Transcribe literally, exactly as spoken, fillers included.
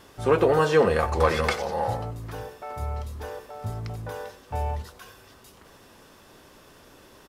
それと同じような役割なのかな。